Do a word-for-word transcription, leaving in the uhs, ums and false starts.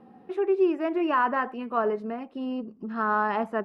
छोटी चीज़ें जो याद आती हैं कॉलेज में कि हाँ ऐसा